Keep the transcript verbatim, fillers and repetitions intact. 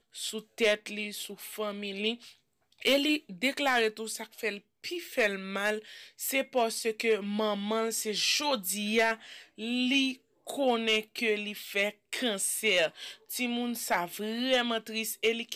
sous tête li, sous famille. Et li déclare tout ça fait pi fait mal, c'est parce que maman c'est jodia li connaît que li fait cancer. Ti moun sa vraiment triste et li